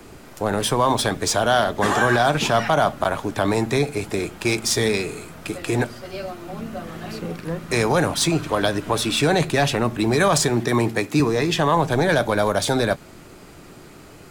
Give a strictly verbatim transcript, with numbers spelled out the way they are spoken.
Bueno, eso vamos a empezar a controlar ya para, para justamente este, que se... Que, que no, ¿sería con multa con algo? Sí, claro. Eh, bueno, sí, con las disposiciones que haya, ¿no? Primero va a ser un tema inspectivo y ahí llamamos también a la colaboración de la